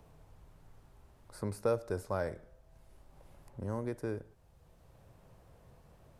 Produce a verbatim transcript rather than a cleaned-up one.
some stuff that's like, you don't get to